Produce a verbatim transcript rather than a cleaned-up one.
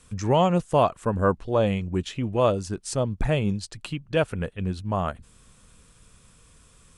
drawn a thought from her playing which he was at some pains to keep definite in his mind.